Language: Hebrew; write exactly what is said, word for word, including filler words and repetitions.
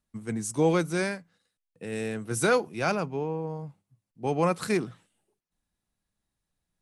ונסגור את זה, וזהו, יאללה, בוא, בוא, בוא נתחיל.